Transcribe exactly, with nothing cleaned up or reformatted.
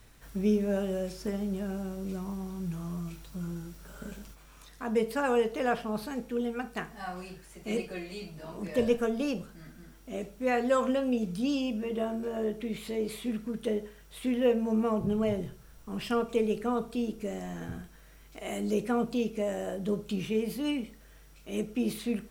Vive le Seigneur dans notre cœur. Ah ben ça, on était la chanson tous les matins. Ah oui, c'était l'école libre donc. C'était euh... l'école libre. Mm-hmm. Et puis alors le midi, mesdames, tu sais, sur le, coup de, sur le moment de Noël, on chantait les cantiques, euh, les cantiques euh, d'au petit Jésus. Et puis sur le